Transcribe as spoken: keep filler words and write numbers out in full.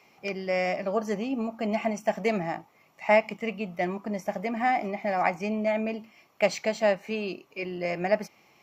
الغرزة دي ممكن ان احنا نستخدمها في حاجات كتير جدا. ممكن نستخدمها ان احنا لو عايزين نعمل كشكشة في الملابس